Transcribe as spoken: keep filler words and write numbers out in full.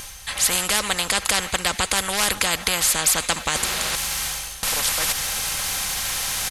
sehingga meningkatkan pendapatan warga desa setempat. Prospek